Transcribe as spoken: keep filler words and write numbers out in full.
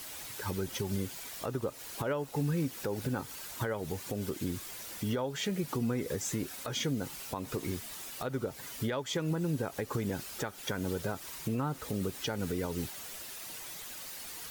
ꯊꯥꯕꯜ ꯆꯣꯡꯉꯤ ꯑꯗꯨꯒ ꯍꯔꯥꯎ ꯀꯨꯝꯍꯩ ꯇꯧꯗꯨꯅ ꯍꯔꯥꯎꯕ ꯐꯣꯡꯗꯣꯛꯏ꯫ ꯌꯥꯎꯁꯪꯒꯤ ꯀꯨꯝꯍꯩ ꯑꯁꯤ ꯑꯁꯨꯝꯅ ꯄꯥꯡꯊꯣꯛꯏ ꯑꯗꯨꯒ ꯌꯥꯎꯁꯪ ꯃꯅꯨꯡꯗ ꯑꯩꯈꯣꯏꯅ ꯆꯥꯛ ꯆꯥꯅꯕꯗ ꯉꯥ ꯊꯣꯡꯕ ꯆꯥꯅꯕ ꯌꯥꯎꯏ꯫